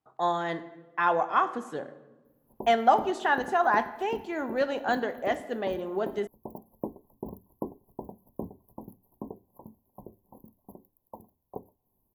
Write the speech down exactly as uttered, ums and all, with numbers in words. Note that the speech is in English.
on our officer. And Loki's trying to tell her, I think you're really underestimating what this